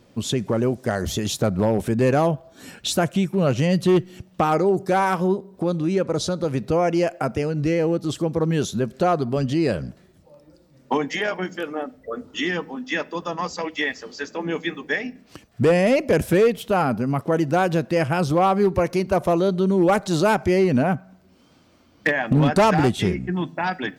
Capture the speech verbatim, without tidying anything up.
não sei qual é o cargo, se é estadual ou federal, está aqui com a gente, parou o carro quando ia para Santa Vitória, atender a outros compromissos. Deputado, bom dia. Bom dia, Rui Fernando. Bom dia, bom dia a toda a nossa audiência. Vocês estão me ouvindo bem? Bem, perfeito, tá. Tem uma qualidade até razoável para quem está falando no WhatsApp aí, né? É, no, no WhatsApp tablet. E no tablet.